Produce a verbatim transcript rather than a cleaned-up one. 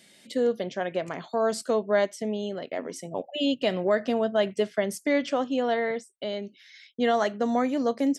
YouTube and trying to get my horoscope read to me like every single week and working with like different spiritual healers. And, you know, like the more you look into